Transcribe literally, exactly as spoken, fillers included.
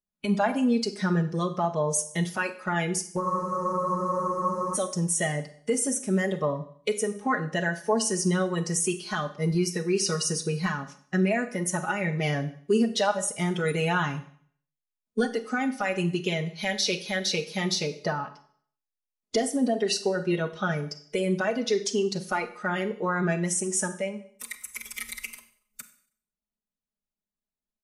inviting you to come and blow bubbles and fight crimes. Sultan said, "This is commendable. It's important that our forces know when to seek help and use the resources we have. Americans have Iron Man. We have Java's Android A I. Let the crime fighting begin. Handshake, handshake, handshake. Dot. Desmond underscore Butte opined, they invited your team to fight crime, or am I missing something?